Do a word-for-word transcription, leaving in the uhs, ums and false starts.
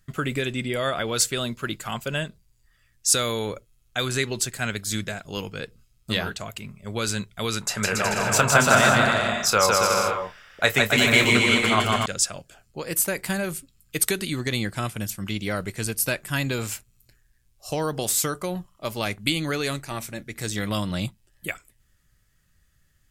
pretty good at D D R. I was feeling pretty confident. So I was able to kind of exude that a little bit when yeah. we were talking. It wasn't, I wasn't timid at all. Sometimes I am. So, so I think I being think able to be confident does help. Well, it's that kind of, it's good that you were getting your confidence from D D R because it's that kind of horrible circle of like being really unconfident because you're lonely. Yeah.